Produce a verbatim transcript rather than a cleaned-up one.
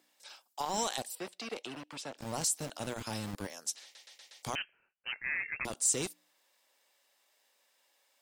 all at fifty to eighty percent less than other high-end brands. Part out safe